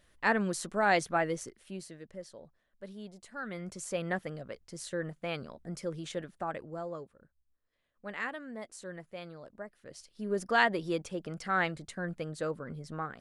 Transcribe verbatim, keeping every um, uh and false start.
Adam was surprised by this effusive epistle, but he determined to say nothing of it to Sir Nathaniel until he should have thought it well over. When Adam met Sir Nathaniel at breakfast, he was glad that he had taken time to turn things over in his mind.